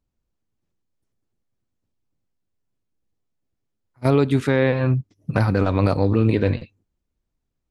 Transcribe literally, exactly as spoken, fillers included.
Halo Juven. Nah, udah lama nggak ngobrol nih kita nih.